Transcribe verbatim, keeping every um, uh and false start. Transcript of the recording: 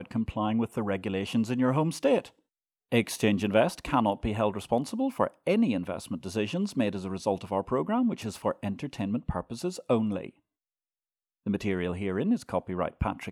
complying with the regulations in your home state. Exchange Invest cannot be held responsible for any investment decisions made as a result of our programme, which is for entertainment purposes only. The material herein is copyright Patrick